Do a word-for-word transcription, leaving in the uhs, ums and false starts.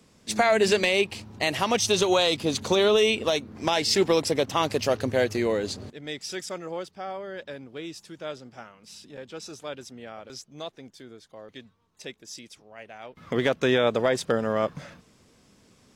How much power does it make, and how much does it weigh? Because clearly, like, my Supra looks like a Tonka truck compared to yours. It makes six hundred horsepower and weighs two thousand pounds. Yeah, just as light as Miata. There's nothing to this car. You could take the seats right out. We got the uh, the rice burner up.